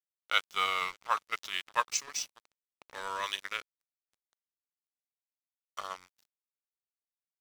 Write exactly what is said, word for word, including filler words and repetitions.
at the at the department stores or on the internet. Um,